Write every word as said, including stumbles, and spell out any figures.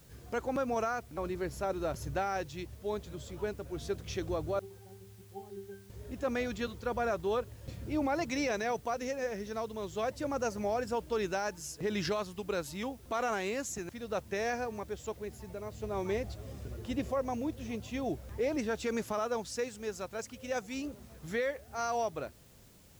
Para comemorar o aniversário da cidade, ponte dos cinquenta por cento que chegou agora, e também o Dia do Trabalhador. E uma alegria, né? O padre Reginaldo Manzotti é uma das maiores autoridades religiosas do Brasil, paranaense, filho da terra, uma pessoa conhecida nacionalmente, que de forma muito gentil, ele já tinha me falado há uns seis meses atrás que queria vir ver a obra.